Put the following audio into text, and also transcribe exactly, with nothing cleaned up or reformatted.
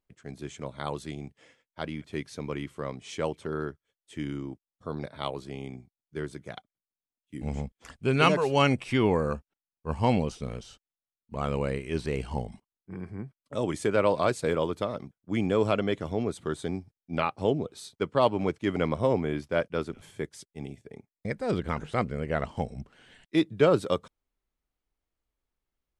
transitional housing? How do you take somebody from shelter to permanent housing? There's a gap. Huge. Mm-hmm. The number the next... one cure for homelessness, by the way, is a home. Mm-hmm. Oh, we say that all. I say it all the time. We know how to make a homeless person not homeless. The problem with giving them a home is that doesn't fix anything. It does accomplish something. They got a home. It does accomplish